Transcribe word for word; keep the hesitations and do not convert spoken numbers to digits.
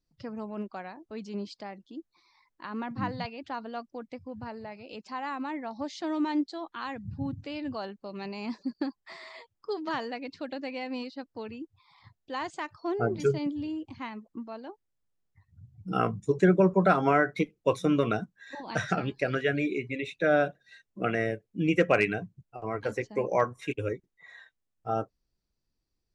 ভ্রমণ করা, ওই জিনিসটা আর কি আমার ভাল লাগে। ট্রাভেলগ পড়তে খুব ভাল লাগে। এছাড়া আমার রহস্য রোমাঞ্চ আর ভূতের গল্প মানে খুব ভাল লাগে, ছোট থেকে আমি এসব পড়ি। প্লাস এখন আর যদি রিসেন্টলি, হ্যাঁ বলো। আহ, ভূতের গল্পটা আমার ঠিক পছন্দ না। ও আচ্ছা আমি কেন জানি এই জিনিসটা মানে নিতে পারি না, আমার কাছে আচ্ছা একটু অড ফিল হয়। আহ,